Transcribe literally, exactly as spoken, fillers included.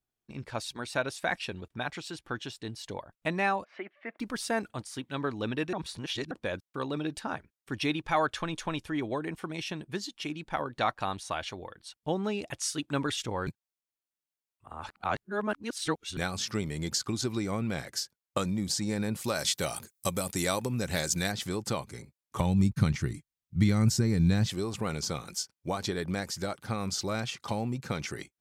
in customer satisfaction with mattresses purchased in-store. And now, save fifty percent on Sleep Number limited beds for a limited time. For J D Power twenty twenty-three award information, visit j d power dot com slash awards. Only at Sleep Number store. Now streaming exclusively on Max. A new C N N flash doc about the album that has Nashville talking. Call Me Country. Beyonce and Nashville's Renaissance. Watch it at max dot com slash call me country.